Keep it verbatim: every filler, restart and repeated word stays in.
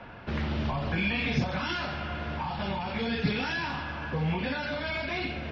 और दिल्ली की सरकार आतंकवादियों ने चिल्लाया तो मुझे ना